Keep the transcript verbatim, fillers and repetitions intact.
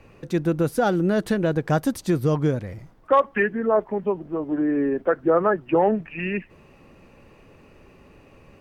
지도도 살나 천라도 같이 저거래. 까 베빌라 콘토 저거리 딱 야나 용기